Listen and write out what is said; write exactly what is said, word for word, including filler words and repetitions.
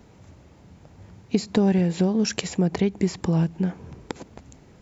история золушки смотреть бесплатно